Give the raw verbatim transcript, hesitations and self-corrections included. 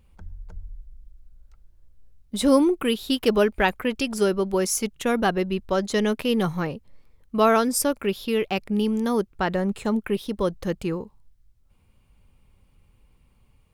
ঝুম কৃষি কেৱল প্ৰাকৃতিক জৈৱ বৈচিত্ৰ্যৰ বাবে বিপদজনকেই নহয়, বৰঞ্চ কৃষিৰ এক নিম্ন উৎপাদনক্ষম কৃষি পদ্ধতিও।